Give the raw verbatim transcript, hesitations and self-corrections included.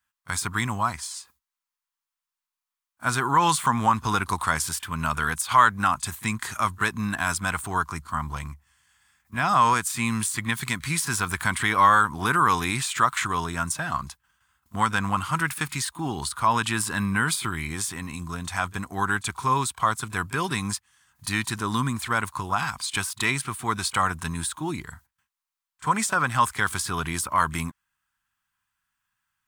by Sabrina Weiss. As it rolls from one political crisis to another, it's hard not to think of Britain as metaphorically crumbling. Now, it seems significant pieces of the country are literally structurally unsound. More than one hundred fifty schools, colleges, and nurseries in England have been ordered to close parts of their buildings due to the looming threat of collapse just days before the start of the new school year. twenty-seven healthcare facilities are being